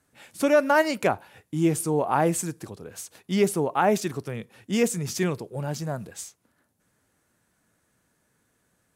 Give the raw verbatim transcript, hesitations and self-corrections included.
それは何か？イエスを愛するってことです。イエスを愛していることに、イエスにしているのと同じなんです。